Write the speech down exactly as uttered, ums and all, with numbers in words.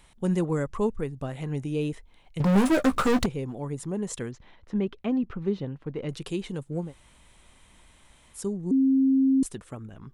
when they were appropriated by Henry the Eighth, it never occurred to him or his ministers to make any provision for the education of women. So wrested from them.